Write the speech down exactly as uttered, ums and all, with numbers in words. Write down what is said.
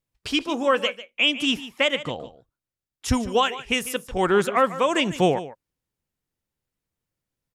people who are the antithetical to what his supporters are voting for.